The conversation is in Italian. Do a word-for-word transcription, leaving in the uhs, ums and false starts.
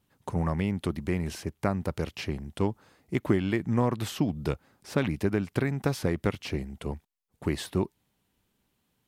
con un aumento di ben il settanta per cento, e quelle nord-sud, salite del trentasei per cento. Questo